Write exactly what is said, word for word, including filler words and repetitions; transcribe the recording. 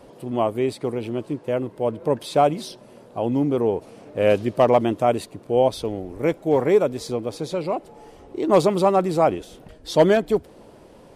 uma vez que o regimento interno pode propiciar isso, ao número é, de parlamentares que possam recorrer à decisão da C C J, e nós vamos analisar isso. Somente o